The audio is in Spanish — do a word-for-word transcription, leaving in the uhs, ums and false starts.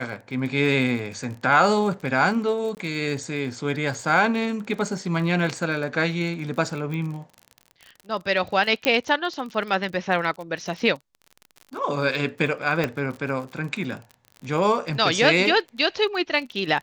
Ah, ¿que me quede sentado esperando que se, su herida sanen? ¿Qué pasa si mañana él sale a la calle y le pasa lo mismo? No, pero Juan, es que estas no son formas de empezar una conversación. No, eh, pero, a ver, pero, pero, tranquila. Yo No, yo, yo, empecé. yo estoy muy tranquila.